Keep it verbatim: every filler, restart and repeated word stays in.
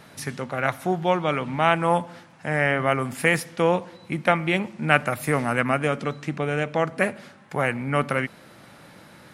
Se tocará fútbol, balonmano, eh, baloncesto y también natación, además de otros tipos de deportes, pues no tradicionales.